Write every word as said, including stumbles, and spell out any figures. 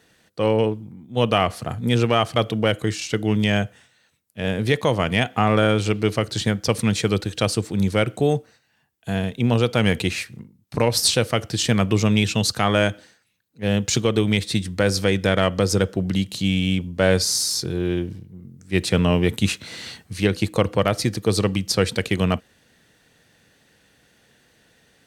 to młoda Afra. Nie żeby Afra tu była jakoś szczególnie wiekowa, nie? Ale żeby faktycznie cofnąć się do tych czasów uniwerku i może tam jakieś prostsze, faktycznie na dużo mniejszą skalę przygody umieścić bez Vadera, bez Republiki, bez, wiecie, no jakichś wielkich korporacji, tylko zrobić coś takiego na